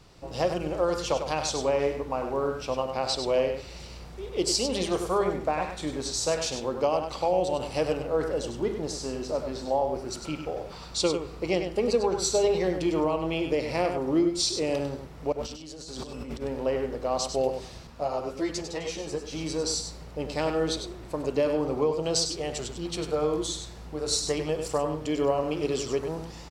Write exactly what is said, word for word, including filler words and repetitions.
Heaven and earth shall pass away, but my word shall not pass away. It seems he's referring back to this section where God calls on heaven and earth as witnesses of his law with his people. So, again, things that we're studying here in Deuteronomy, they have roots in what Jesus is going to be doing later in the gospel. Uh, the three temptations that Jesus encounters from the devil in the wilderness, he answers each of those with a statement from Deuteronomy. It is written.